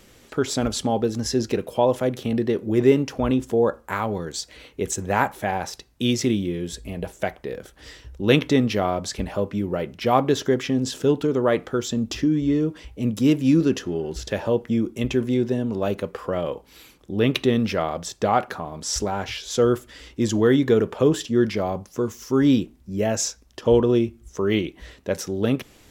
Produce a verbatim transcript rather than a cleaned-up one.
percent of small businesses get a qualified candidate within twenty-four hours. It's that fast, easy to use, and effective. LinkedIn Jobs can help you write job descriptions, filter the right person to you, and give you the tools to help you interview them like a pro. LinkedInjobs.com slash surf is where you go to post your job for free. Yes, totally free. That's LinkedIn.